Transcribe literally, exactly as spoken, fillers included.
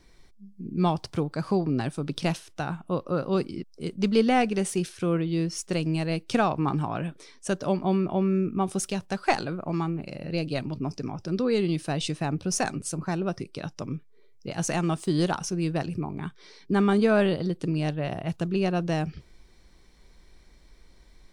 matprovokationer för att bekräfta. Och, och, och det blir lägre siffror ju strängare krav man har. Så att om, om, om man får skatta själv, om man reagerar mot något i maten, då är det ungefär tjugofem procent som själva tycker att de, alltså en av fyra, så det är ju väldigt många. När man gör lite mer etablerade